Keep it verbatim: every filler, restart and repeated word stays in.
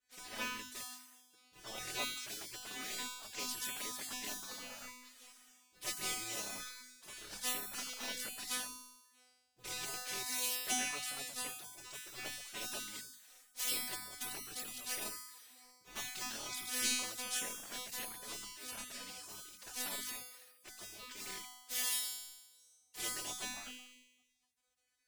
realmente no es la mujer la que provee, aunque eso se empieza cambiando la, ya te diría, con relación a, a esa presión. Diría que es tener razón hasta cierto punto, pero las mujeres también sienten mucho esa presión social, más que nada su círculo social, ¿no? Especialmente cuando empiezan a tener hijos y casarse, es como que tienden a tomar